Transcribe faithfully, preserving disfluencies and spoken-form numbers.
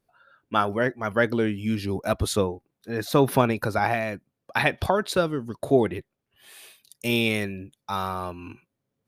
my reg- my regular usual episode. And it's so funny because I had I had parts of it recorded, and um